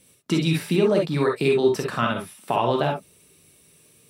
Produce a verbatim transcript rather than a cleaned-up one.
Did you feel like you were able to kind of follow that